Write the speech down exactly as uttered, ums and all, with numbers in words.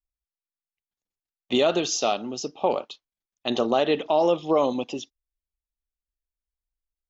The other son was a poet, and delighted all of Rome with his